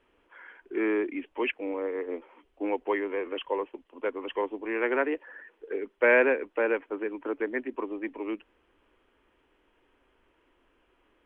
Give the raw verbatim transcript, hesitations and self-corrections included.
e depois com, com o apoio da, da Escola, portanto, da Escola Superior Agrária, para, para fazer o tratamento e produzir produtos